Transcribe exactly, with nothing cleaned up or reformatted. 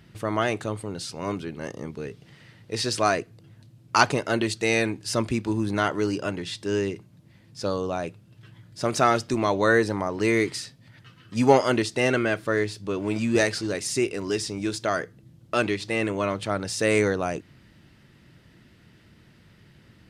From I ain't come from the slums or nothing, but it's just like I can understand some people who's not really understood. So like sometimes through my words and my lyrics, you won't understand them at first, but when you actually like sit and listen, you'll start understanding what I'm trying to say. Or like